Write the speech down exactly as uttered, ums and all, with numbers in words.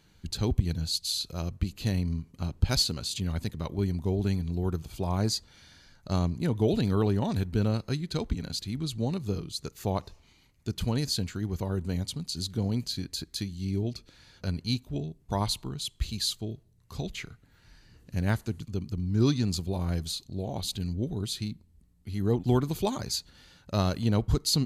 utopianists uh, became uh, pessimists. You know, I think about William Golding and Lord of the Flies. Um, you know, Golding early on had been a, a utopianist. He was one of those that thought the twentieth century, with our advancements, is going to, to, to yield an equal, prosperous, peaceful culture. And after the, the millions of lives lost in wars, he he wrote Lord of the Flies. Uh, you know, put some